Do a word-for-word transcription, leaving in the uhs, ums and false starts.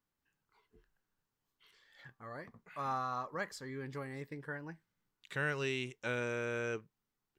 All right. Uh, Rex, are you enjoying anything currently? Currently, uh,